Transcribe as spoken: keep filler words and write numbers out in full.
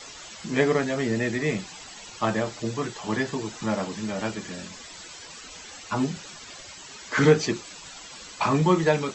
왜 그러냐면 얘네들이 아 내가 공부를 덜 해서 그렇구나라고 생각을 하거든. 방, 그렇지. 방법이 잘못